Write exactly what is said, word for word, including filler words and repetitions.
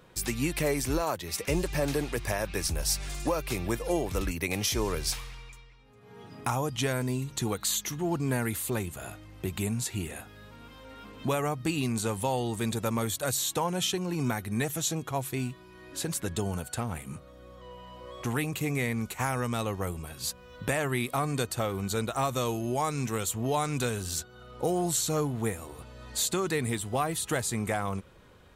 It's the U K's largest independent repair business, working with all the leading insurers. Our journey to extraordinary flavour begins here, where our beans evolve into the most astonishingly magnificent coffee since the dawn of time. Drinking in caramel aromas, berry undertones and other wondrous wonders. Also Will, stood in his wife's dressing gown